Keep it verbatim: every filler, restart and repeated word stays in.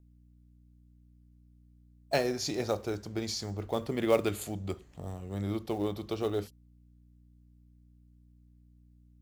Eh sì, esatto, hai detto benissimo per quanto mi riguarda il food. Ah, quindi tutto, tutto ciò che